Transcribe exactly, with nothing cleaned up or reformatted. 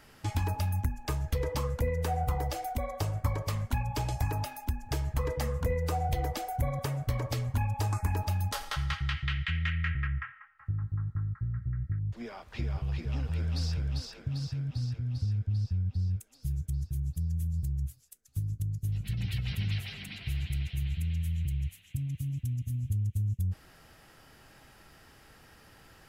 We are people of the universe.